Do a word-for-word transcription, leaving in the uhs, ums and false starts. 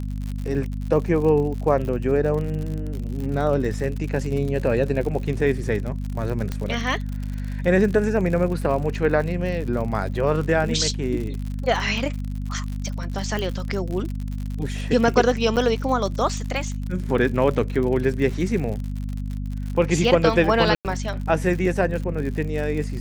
el Tokyo Ghoul cuando yo era un, un adolescente y casi niño, todavía tenía como quince, dieciséis, ¿no? Más o menos por ahí. Ajá. En ese entonces a mí no me gustaba mucho el anime, lo mayor de anime Ush. que... A ver, ¿hace cuánto ha salido Tokyo Ghoul? Ush. Yo me acuerdo que yo me lo vi como a los doce, trece. Por el... No, Tokyo Ghoul es viejísimo. Porque si cuando te... Bueno, cuando... la animación. Hace diez años, cuando yo tenía dieciséis,